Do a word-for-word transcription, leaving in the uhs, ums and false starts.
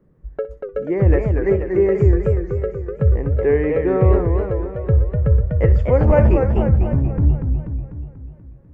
Yeah, let's flick this. And there you go. It's full working.